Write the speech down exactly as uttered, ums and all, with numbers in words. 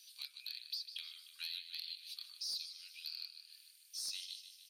five one nine do, re, mi, fa, sol, la, si.